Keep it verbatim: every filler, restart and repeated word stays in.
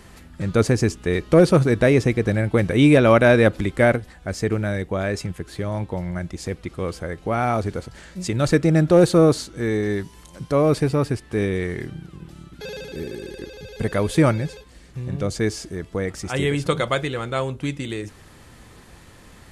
Entonces, este, todos esos detalles hay que tener en cuenta. Y a la hora de aplicar, hacer una adecuada desinfección con antisépticos adecuados y todo eso. Si no se tienen todos esos, eh, todos esos, este, eh, precauciones, uh-huh. entonces eh, puede existir. Ahí he visto eso. Que a Pati le mandaba un tweet y le